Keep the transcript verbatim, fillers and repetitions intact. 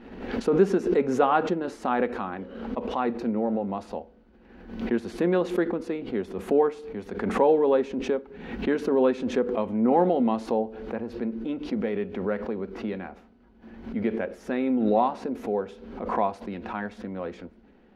So this is exogenous cytokine applied to normal muscle. Here's the stimulus frequency, here's the force, here's the control relationship, here's the relationship of normal muscle that has been incubated directly with T N F. You get that same loss in force across the entire stimulation